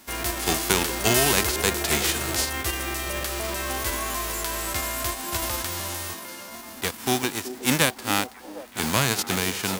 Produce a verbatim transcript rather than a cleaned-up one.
fulfilled all expectations. Der Vogel ist in der Tat, in my estimation,